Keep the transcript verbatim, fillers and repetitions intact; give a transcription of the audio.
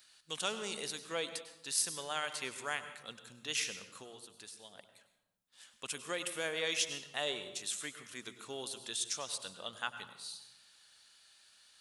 Not only is a great dissimilarity of rank and condition a cause of dislike, but a great variation in age is frequently the cause of distrust and unhappiness.